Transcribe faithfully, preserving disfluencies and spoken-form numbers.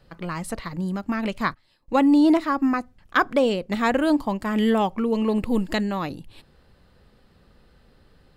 หลากหลายสถานีมากๆเลยค่ะวันนี้นะคะมาอัปเดตนะคะเรื่องของการหลอกลวงลงทุนกันหน่อย